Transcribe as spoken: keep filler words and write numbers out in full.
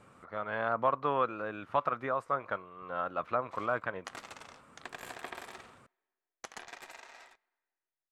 كان برضو الفترة دي اصلا كان الافلام كلها كانت